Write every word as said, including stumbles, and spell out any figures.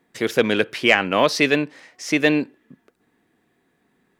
wrth ymyl y piano sydd yn, sydd yn